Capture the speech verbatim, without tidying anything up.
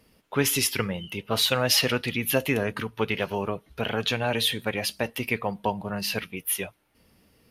Questi strumenti possono essere utilizzati dal gruppo di lavoro per ragionare sui vari aspetti che compongono il servizio.